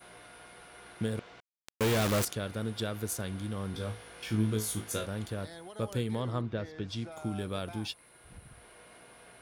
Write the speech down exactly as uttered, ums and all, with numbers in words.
مهران برای عوض کردن جو سنگین آنجا شروع به سوت زدن کرد و پیمان هم دست به جیب کوله بردوش